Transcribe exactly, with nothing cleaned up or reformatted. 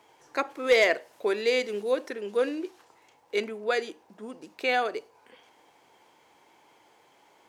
Cape Verde ko leydi ngotiri ngondi e ndi wadi duubi kewde.